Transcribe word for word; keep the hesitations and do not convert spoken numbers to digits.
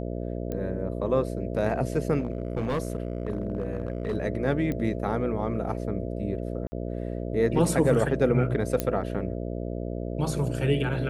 آه خلاص، انت اساسا في مصر ال- الاجنبي بيتعامل معاملة احسن بكتير، فهي دي مصر الحاجة وفي الخليج الوحيدة اللي ممكن اسافر عشانها. مصر وفي الخليج يعني احنا